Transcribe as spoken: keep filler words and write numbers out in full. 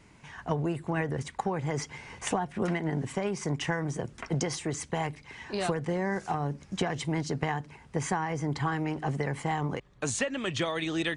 A week where the court has slapped women in the face in terms of disrespect yeah. for their uh, judgment about the size and timing of their family. A Senate Majority Leader